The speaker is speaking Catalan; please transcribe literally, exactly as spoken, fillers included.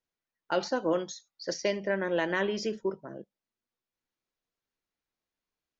Els segons se centren en l'anàlisi formal.